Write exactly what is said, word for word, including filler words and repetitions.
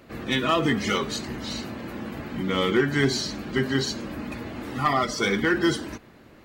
and other jokesters. You know, they're just, they're just, how I say, they're just